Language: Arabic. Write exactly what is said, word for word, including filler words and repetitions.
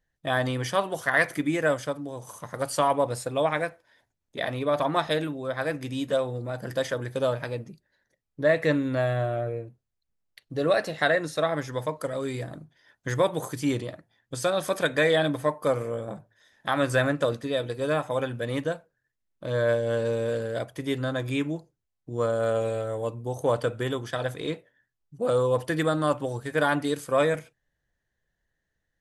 يعني مش هطبخ حاجات كبيرة، مش هطبخ حاجات صعبة، بس اللي هو حاجات يعني يبقى طعمها حلو وحاجات جديدة وما أكلتهاش قبل كده والحاجات دي. لكن آه، دلوقتي حاليا الصراحة مش بفكر قوي يعني، مش بطبخ كتير يعني. بس أنا الفترة الجاية يعني بفكر آه، أعمل زي ما أنت قلت لي قبل كده، حوار البانيه ده. آه، أبتدي إن أنا أجيبه و- وأطبخه وأتبله ومش عارف إيه، و- وأبتدي بقى إن أنا أطبخه. كده كده عندي إير فراير.